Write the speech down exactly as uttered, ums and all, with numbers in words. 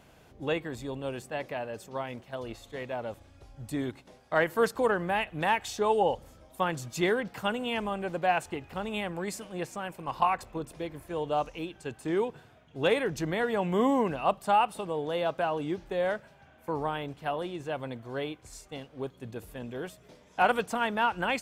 Lakers, you'll notice that guy. That's Ryan Kelly, straight out of Duke. All right, first quarter, Max Schowel finds Jared Cunningham under the basket. Cunningham, recently assigned from the Hawks, puts Bakersfield up eight to two. Later, Jamario Moon up top, so the layup alley-oop there for Ryan Kelly. He's having a great stint with the defenders. Out of a timeout, nice